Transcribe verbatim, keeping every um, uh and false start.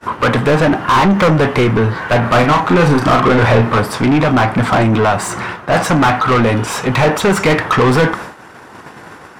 But if there's an ant on the table, that binoculars is not going to help us. We need a magnifying glass. That's a macro lens. It helps us get closer